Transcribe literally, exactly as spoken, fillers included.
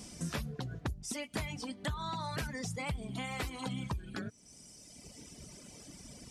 See things you don't understand.